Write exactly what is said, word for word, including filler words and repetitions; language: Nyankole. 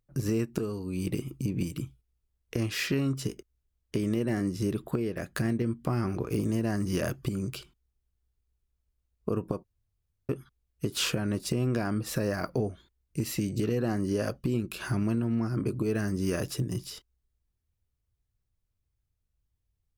zeetoreire ibiri. Enshenkye eine erangi erikwera kandi empango eine erangi ya pinki. Orupapura ekishushani ky'engambisa ya O esiigire erangi ya pinki hamwe n'omwambi gw'erangi ya kinekye.